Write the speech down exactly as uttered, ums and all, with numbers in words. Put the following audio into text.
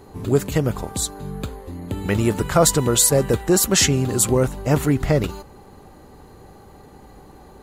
with chemicals. Many of the customers said that this machine is worth every penny.